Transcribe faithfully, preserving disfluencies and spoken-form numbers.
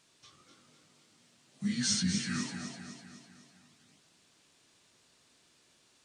We see you.